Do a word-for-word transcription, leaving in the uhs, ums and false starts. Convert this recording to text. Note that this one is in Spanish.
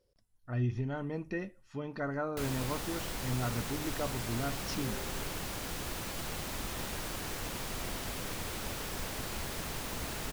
Adicionalmente, fue encargado de negocios en la República Popular China.